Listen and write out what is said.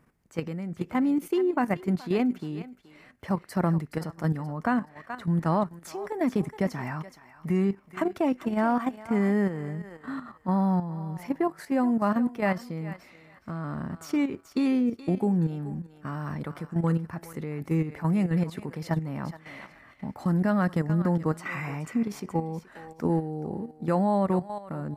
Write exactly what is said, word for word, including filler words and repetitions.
제게는 비타민 C와 같은 지엠피, 벽처럼 느껴졌던 영어가 좀 더 친근하게 느껴져요. 늘 함께 할게요, 하트. 어, 새벽 수영과 함께 하신 아, 칠일오공님. 아, 이렇게 굿모닝 팝스를 늘 병행을 해주고 계셨네요. 어, 건강하게 운동도 잘 챙기시고 또 영어로 어,